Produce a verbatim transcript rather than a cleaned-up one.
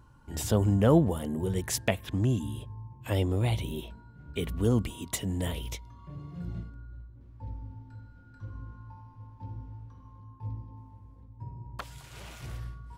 So no one will expect me. I'm ready. It will be tonight.